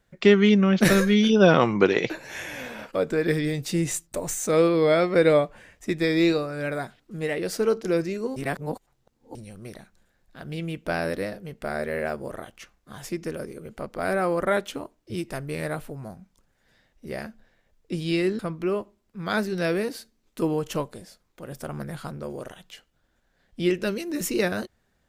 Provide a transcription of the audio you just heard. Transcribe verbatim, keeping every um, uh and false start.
qué vino esta vida, hombre? Oh, tú eres bien chistoso, weón, pero si te digo, de verdad. Mira, yo solo te lo digo. Mira, niño, mira. A mí mi padre, mi padre era borracho. Así te lo digo. Mi papá era borracho y también era fumón. ¿Ya? Y él, por ejemplo, más de una vez tuvo choques por estar manejando borracho. Y él también decía,